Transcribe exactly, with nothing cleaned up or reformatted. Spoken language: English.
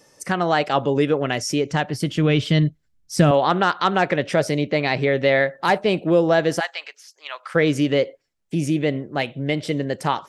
It's kind of like I'll believe it when I see it type of situation. So I'm not I'm not going to trust anything I hear there. I think Will Levis, I think it's, you know, crazy that he's even like mentioned in the top